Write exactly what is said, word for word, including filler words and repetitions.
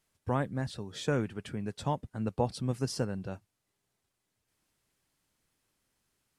Bright metal showed between the top and the bottom of the cylinder.